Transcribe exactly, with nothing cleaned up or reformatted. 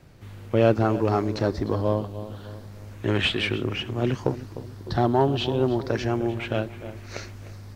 باید هم رو همین کتیبه ها نوشته شده باشه. ولی خب تمام شعر محتشم رو شاید